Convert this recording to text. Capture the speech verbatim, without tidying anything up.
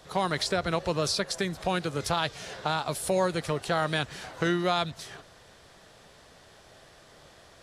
Cormac stepping up with a sixteenth point of the tie uh, for the Kilcar men, who um,